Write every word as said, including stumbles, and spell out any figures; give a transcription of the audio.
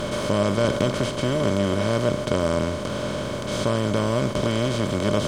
uh, that interest you and you haven't uh, signed on, please, you can get us